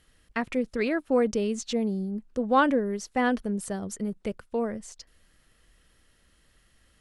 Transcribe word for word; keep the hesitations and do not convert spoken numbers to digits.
After three or four days' journeying, the wanderers found themselves in a thick forest.